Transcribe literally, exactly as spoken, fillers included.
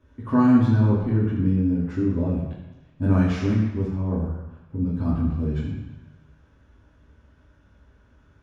My crimes now appear to me in their true light, and I shrink with horror from the contemplation.